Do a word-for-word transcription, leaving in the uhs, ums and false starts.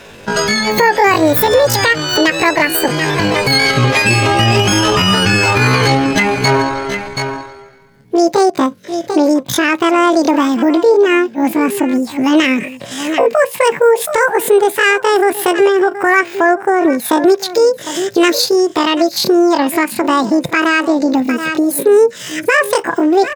Folklorní sedmička na Proglasu. Vítejte, milí přátelé lidové hudby na rozhlasových vlnách. U poslechu sto osmdesátého sedmého kola folklorní sedmičky naší tradiční rozhlasové hitparády lidových písní vás jako obvykle